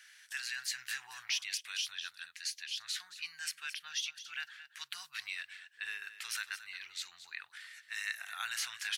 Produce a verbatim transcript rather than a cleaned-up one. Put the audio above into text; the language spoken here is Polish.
charakteryzującym wyłącznie społeczność adwentystyczną. Są inne społeczności, które podobnie to zagadnienie rozumują, ale są też